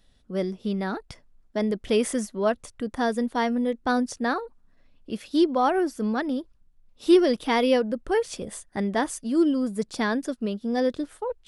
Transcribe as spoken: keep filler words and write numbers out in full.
Will he not? When the place is worth two thousand five hundred pounds now, if he borrows the money, he will carry out the purchase, and thus you lose the chance of making a little fortune.